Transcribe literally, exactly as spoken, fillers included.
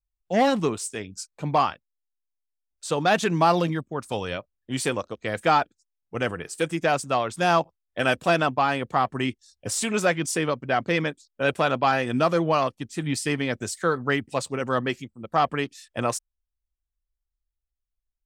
All of those things combined. So imagine modeling your portfolio. And you say, look, okay, I've got whatever it is, fifty thousand dollars now, and I plan on buying a property as soon as I can save up a down payment. And I plan on buying another one. I'll continue saving at this current rate plus whatever I'm making from the property. And I'll